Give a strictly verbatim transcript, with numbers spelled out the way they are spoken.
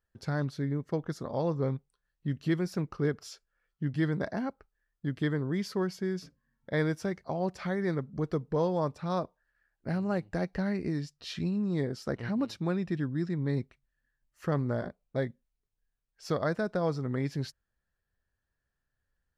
time. So you focus on all of them. You've given some clips, you've given the app, you've given resources, and it's like all tied in with a bow on top. And I'm like, that guy is genius. Like, mm-hmm. how much money did he really make from that? Like, so I thought that was an amazing